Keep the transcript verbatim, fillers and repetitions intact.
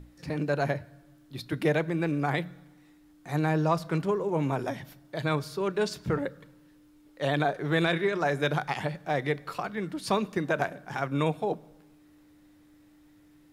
Then that I used to get up in the night, and I lost control over my life. And I was so desperate. And I, when I realized that I, I get caught into something that I have no hope,